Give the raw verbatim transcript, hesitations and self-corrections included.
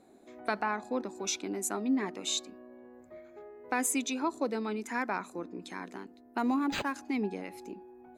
و برخورد خشک نظامی نداشتیم. بسیجی‌ها خودمانی تر برخورد می‌کردند و ما هم سخت نمی‌گرفتیم.